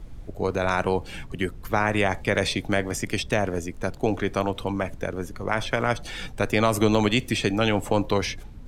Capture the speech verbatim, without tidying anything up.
oldaláról, hogy ők várják, keresik, megveszik és tervezik, tehát konkrétan otthon megtervezik a vásárlást. Tehát én azt gondolom, hogy itt is egy nagyon fontos